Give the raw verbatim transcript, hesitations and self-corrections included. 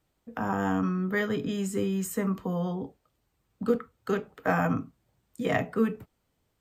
um, really easy, simple, good, good, um, yeah, good